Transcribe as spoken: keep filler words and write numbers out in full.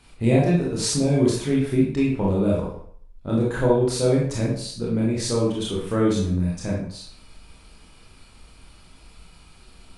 He added that the snow was three feet deep on a level, and the cold so intense that many soldiers were frozen in their tents.